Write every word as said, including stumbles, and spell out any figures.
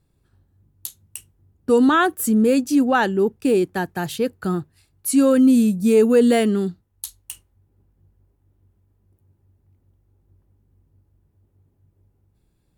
Tòmátì méjì wà lókè tàtàṣé kan tí ó ní igi ewé lẹ́nu.